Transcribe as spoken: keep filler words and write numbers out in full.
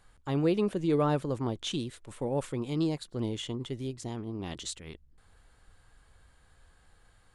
I'm waiting for the arrival of my chief before offering any explanation to the examining magistrate.